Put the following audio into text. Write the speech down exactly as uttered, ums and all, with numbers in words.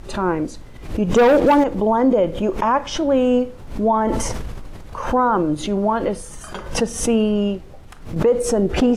times. You don't want it blended. You actually want crumbs. You want to see bits and pieces